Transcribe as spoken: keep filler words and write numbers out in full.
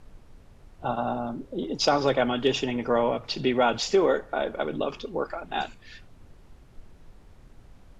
Um, it sounds like I'm auditioning to grow up to be Rod Stewart. I, I would love to work on that.